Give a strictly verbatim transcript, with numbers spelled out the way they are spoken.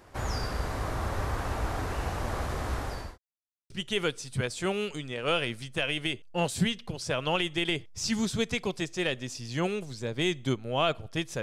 Expliquez votre situation, une erreur est vite arrivée. Ensuite, concernant les délais. Si vous souhaitez contester la décision, vous avez deux mois à compter de sa